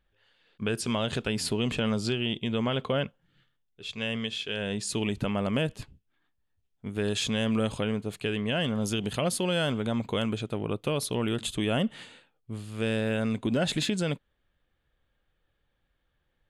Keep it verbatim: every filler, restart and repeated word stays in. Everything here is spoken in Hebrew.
בעצם מערכת האיסורים של הנזיר היא דומה לכהן. לשניהם יש איסור להיטמע למת, ושניהם לא יכולים לתפקד עם יין. הנזיר בכלל אסור לו יין, וגם הכהן בשעת עבודתו אסור לו להיות שתו יין. והנקודה השלישית זה